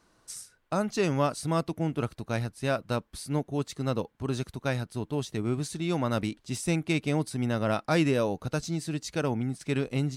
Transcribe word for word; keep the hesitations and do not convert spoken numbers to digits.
アンチェーンはスマートコントラクト開発や ダップス の構築などプロジェクト開発を通して ウェブスリー を学び、実践経験を積みながらアイデアを形にする力を身につけるエンジ